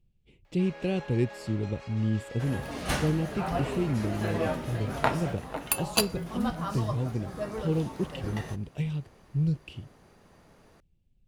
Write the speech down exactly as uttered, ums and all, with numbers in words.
ꯆꯍꯤ ꯇꯔꯥꯇꯔꯦꯠ ꯁꯨꯔꯕ ꯃꯤꯁ ꯑꯗꯨꯅ ꯀꯔꯅꯥꯇꯤꯛ ꯏꯁꯩ ꯅꯣꯡꯃꯥꯏꯒꯤ ꯊꯧꯔꯝ ꯑꯃꯗ ꯑꯁꯣꯏꯕ ꯑꯃꯠꯇ ꯌꯥꯎꯗꯅ ꯊꯧꯔꯝ ꯎꯠꯈꯤꯕ ꯃꯇꯝꯗ ꯑꯩꯍꯥꯛ ꯉꯛꯈꯤ ꯫